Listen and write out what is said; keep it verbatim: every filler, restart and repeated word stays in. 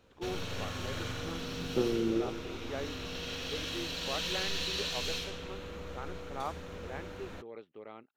School Scotland month, खराब E I ییٚلہِ زِ سکاٹ لینڈ کِنہِ اگستس منٛز سنس خٕلاف انگلینڈ کِس دورس دوران